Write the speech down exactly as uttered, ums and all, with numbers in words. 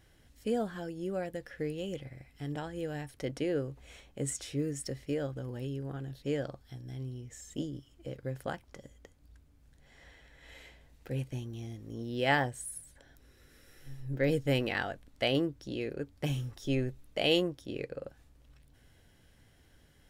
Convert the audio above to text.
Feel how you are the creator, and all you have to do is choose to feel the way you want to feel, and then you see it reflected. Breathing in, yes. Breathing out, thank you, thank you, thank you.